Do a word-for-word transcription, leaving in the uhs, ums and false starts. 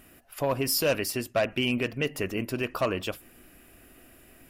for his services by being admitted into the College of